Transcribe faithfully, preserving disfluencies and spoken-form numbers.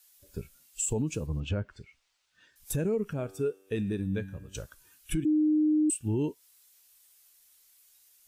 sonuç alınacaktır. Terör kartı ellerinde kalacak. Türkiye